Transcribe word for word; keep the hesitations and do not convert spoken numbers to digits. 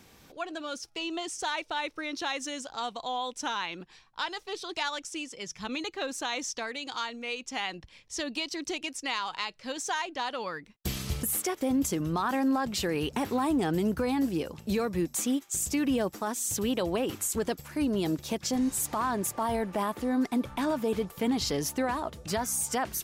One of the most famous sci-fi franchises of all time. Unofficial Galaxies is coming to Kosai starting on May tenth. So get your tickets now at kosai dot org. Step into modern luxury at Langham in Grandview. Your boutique Studio Plus suite awaits with a premium kitchen, spa-inspired bathroom, and elevated finishes throughout. Just steps